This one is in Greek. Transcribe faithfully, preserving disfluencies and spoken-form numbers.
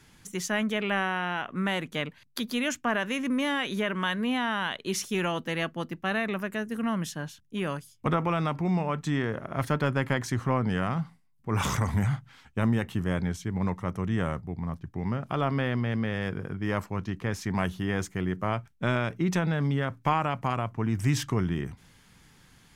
της Άγγελα Μέρκελ και κυρίως παραδίδει μια Γερμανία ισχυρότερη από ό,τι παρέλαβε, κατά τη γνώμη σας, ή όχι? Πρώτα απ' όλα να πούμε ότι αυτά τα δεκαέξι χρόνια, πολλά χρόνια για μια κυβέρνηση, μονοκρατορία μπορούμε να την πούμε, αλλά με, με, με διαφορετικές συμμαχίες κλπ. Ε, ήταν μια πάρα πάρα πολύ δύσκολη